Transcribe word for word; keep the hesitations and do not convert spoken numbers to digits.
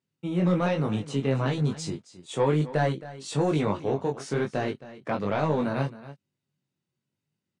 家の前の道で毎日、勝利隊、勝利を報告する隊がドラを鳴ら